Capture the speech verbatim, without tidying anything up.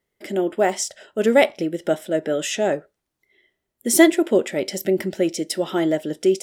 Old West or directly with Buffalo Bill's show. The central portrait has been completed to a high level of detail.